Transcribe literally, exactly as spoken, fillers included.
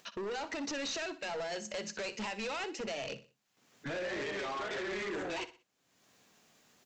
Welcome to the show, fellas. It's great to have you on today. Hey, hey,